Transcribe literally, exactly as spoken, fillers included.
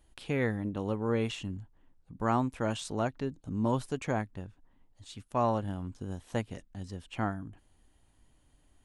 care and deliberation, the brown thrush selected the most attractive, and she followed him through the thicket as if charmed.